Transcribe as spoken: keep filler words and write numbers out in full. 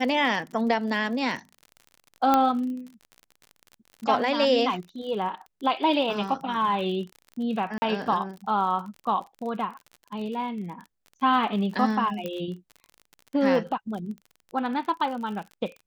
คะเนี่ยตรงดำน้ำเนี่ยเอ่อเกาะไร่เลดำน้ำมีหลายที่ละไลไลเลอ๋อเนี่ยก็ไปอ๋อมีแบบไปเออเออเออเกาะเอ่อเกาะโพดะไอแลนด์น่ะใช่อันนี้อ่ก็ไปาคือแบบค่ะเหมือนวันนั้นน่าจะไปประมาณแบบเจ็ด